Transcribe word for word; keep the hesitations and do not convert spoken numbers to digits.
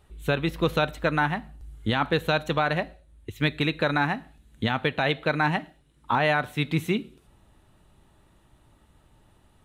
Service को search करना है। यहाँ पे सर्च बार है, इसमें क्लिक करना है। यहाँ पे टाइप करना है I R C T C.